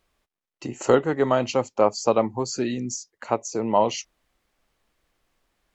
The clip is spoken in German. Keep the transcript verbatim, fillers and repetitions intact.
Die Völkergemeinschaft darf Saddam Husseins Katze-und-Maus-Spiel